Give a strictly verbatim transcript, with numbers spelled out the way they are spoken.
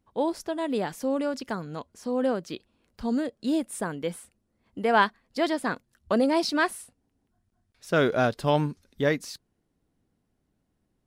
オーストラリア総領事館の総領事トム・イエーツさんです。ではジョジョさんお願いします。So、uh, Tom Yates